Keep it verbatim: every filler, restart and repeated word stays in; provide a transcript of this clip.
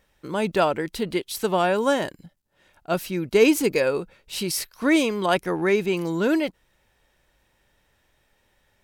my daughter to ditch the violin. A few days ago, she screamed like a raving lunatic.